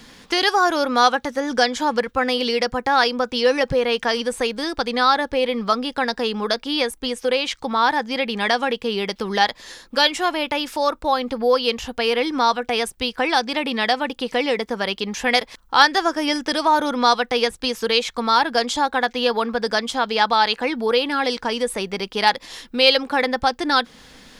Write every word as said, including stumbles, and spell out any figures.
திருவாரூர் மாவட்டத்தில் கஞ்சா விற்பனையில் ஈடுபட்ட ஐம்பத்தி ஏழு பேரை கைது செய்து பதினாறு பேரின் வங்கிக் கணக்கை முடக்கி எஸ்பி சுரேஷ்குமார் அதிரடி நடவடிக்கை எடுத்துள்ளார். கஞ்சா வேட்டை போர் பாயிண்ட் ஓ என்ற பெயரில் மாவட்ட எஸ்பிக்கள் அதிரடி நடவடிக்கைகள் எடுத்து வருகின்றனர். அந்த வகையில் திருவாரூர் மாவட்ட எஸ்பி சுரேஷ்குமார் கஞ்சா கடத்திய ஒன்பது கஞ்சா வியாபாரிகள் ஒரே நாளில் கைது செய்திருக்கிறார். மேலும் கடந்த பத்து நாட்கள்